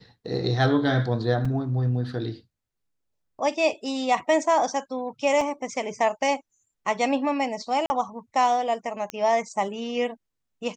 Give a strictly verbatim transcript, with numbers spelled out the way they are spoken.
Eh, es algo que me pondría muy, muy, muy feliz. Oye, ¿y has pensado, o sea, tú quieres especializarte allá mismo en Venezuela o has buscado la alternativa de salir y